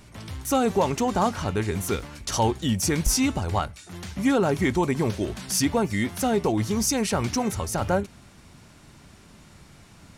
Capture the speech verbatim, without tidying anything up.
在广州打卡的人次超一千七百万，越来越多的用户习惯于在抖音线上种草下单。